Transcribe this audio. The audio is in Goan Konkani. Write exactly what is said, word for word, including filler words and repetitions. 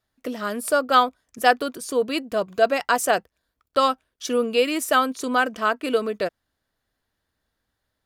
एक ल्हानसो गांव जातूंत सोबीत धबधबे आसात तो शृंगेरीसावन सुमार धा किलोमीटर.